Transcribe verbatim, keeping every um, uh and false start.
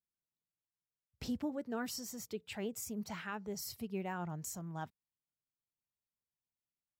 People with narcissistic traits seem to have this figured out on some level.